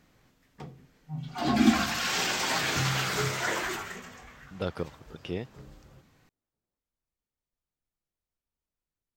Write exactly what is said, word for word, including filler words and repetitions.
D'accord, ok.